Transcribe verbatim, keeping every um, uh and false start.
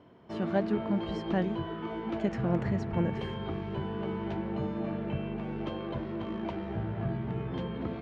sur Radio Campus Paris quatre-vingt-treize point neuf.